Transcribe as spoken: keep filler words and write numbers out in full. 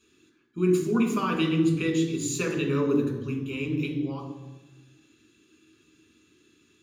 who in forty-five innings pitched is seven and oh with a complete game, eight walks.